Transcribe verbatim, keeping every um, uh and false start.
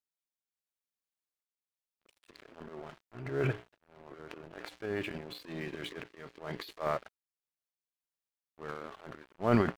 Number one hundred. And we'll go to the next page, and you'll see there's going to be a blank spot where one hundred one would